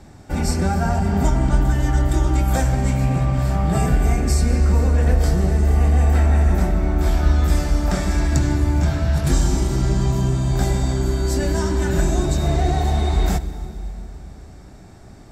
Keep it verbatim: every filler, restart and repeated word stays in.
Di scalare il mondo almeno tu difendi le mie insicurezze. Tu sei la mia luce.